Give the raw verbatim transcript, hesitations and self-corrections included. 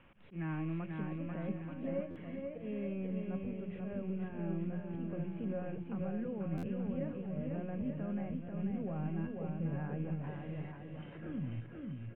in una macchina tessile e appunto c'è un, un articolo di Silvia Avallone e Indira Ferra, La vita onesta di Luana Operaia.